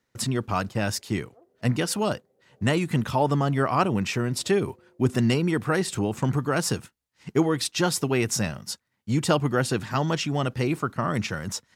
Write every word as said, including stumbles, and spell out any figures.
It's in your podcast queue. And guess what? Now you can call them on your auto insurance too with the Name Your Price tool from Progressive. It works just the way it sounds. You tell Progressive how much you want to pay for car insurance,